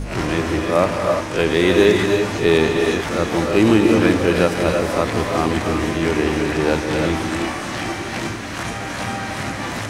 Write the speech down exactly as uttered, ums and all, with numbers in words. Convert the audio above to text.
prevede che è stato un primo intervento è già stato fatto tramite un invio dei dati